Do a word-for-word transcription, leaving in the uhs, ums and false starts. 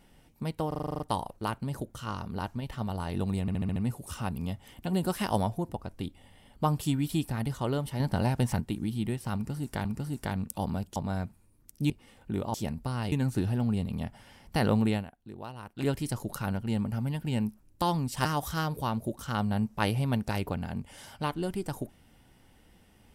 ไม่โต้ตอบรัฐไม่คุกคามรัฐไม่ทำอะไรโรงเรียนมันไม่คุกคามอย่างเงี้ยนักเรียนก็แค่ออกมาพูดปกติบางทีวิธีการที่เขาเริ่มใช้ตั้งแต่แรกเป็นสันติวิธีด้วยซ้ำก็คือการก็คือการออกมาออกมายื่นหรือออกเขียนป้ายยื่นหนังสือให้โรงเรียนอย่างเงี้ยแต่โรงเรียนหรือว่ารัฐเลือกที่จะคุกคามนักเรียนมันทำให้นักเรียนต้องก้าวข้ามความคุกคามนั้นไปให้มันไกลกว่านั้นรัฐเลือกที่จะคุก